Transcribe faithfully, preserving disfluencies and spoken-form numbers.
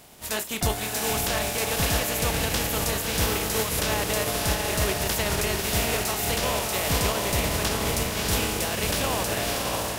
Svensk hiphop lite råsäker. Jag tänker säsongen ut som test i blåsväder. Det är skit sämre än det nya, fast stäng av det. Jag är med Filmen och min Ikea-reklamen.